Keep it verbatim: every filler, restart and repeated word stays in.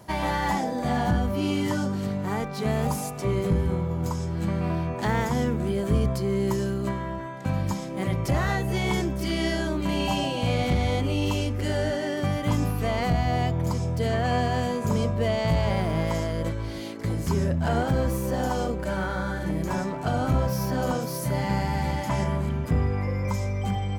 I love you, I just do, I really do. And it doesn't do me any good, in fact it does me bad. 'Cause you're oh so gone and I'm oh so sad.